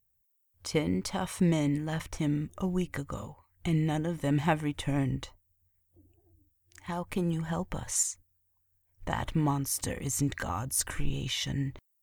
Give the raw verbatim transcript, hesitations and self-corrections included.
Ten tough men left him a week ago, and none of them have returned. How can you help us? That monster isn't God's creation.